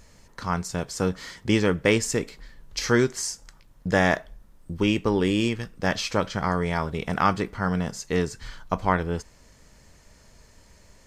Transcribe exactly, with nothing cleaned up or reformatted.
concepts. So these are basic truths that we believe that structure our reality, and object permanence is a part of this.